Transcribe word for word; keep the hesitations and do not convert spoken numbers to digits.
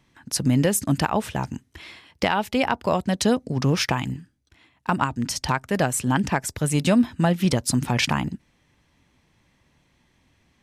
Zumindest unter Auflagen. Der AfD-Abgeordnete Udo Stein. Am Abend tagte das Landtagspräsidium mal wieder zum Fall Stein.